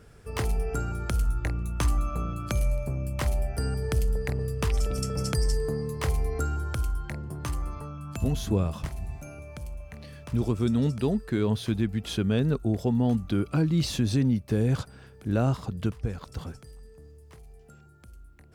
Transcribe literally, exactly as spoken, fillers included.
Bonsoir. Nous revenons donc en ce début de semaine au roman de Alice Zeniter, L'art de perdre.